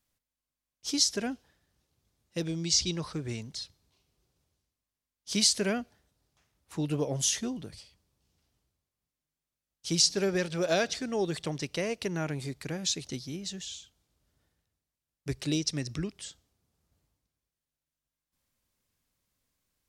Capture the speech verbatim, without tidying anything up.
Gisteren hebben we misschien nog geweend. Gisteren voelden we ons schuldig. Gisteren werden we uitgenodigd om te kijken naar een gekruisigde Jezus, bekleed met bloed.